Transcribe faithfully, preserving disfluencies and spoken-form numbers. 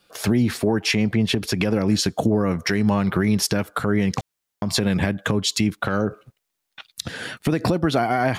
three, four championships together, at least a core of Draymond Green, Steph Curry, and Thompson, and head coach Steve Kerr. For the Clippers, I,